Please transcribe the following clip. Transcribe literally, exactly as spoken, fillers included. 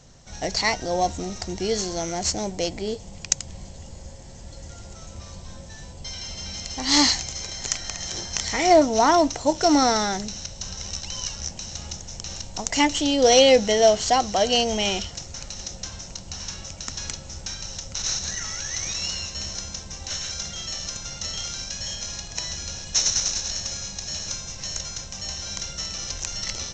attack go up and confuses them. That's no biggie. Ah, tired of wild Pokemon. I'll capture you later, Billo. Stop bugging me.